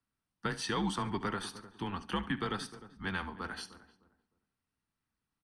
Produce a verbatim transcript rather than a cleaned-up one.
Pätsi ausamba pärast, Donald Trumpi pärast, Venemaa pärast.